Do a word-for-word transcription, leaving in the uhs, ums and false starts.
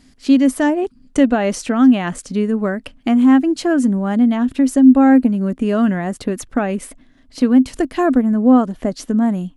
She decided to buy a strong ass to do the work, and having chosen one, and after some bargaining with the owner as to its price, she went to the cupboard in the wall to fetch the money.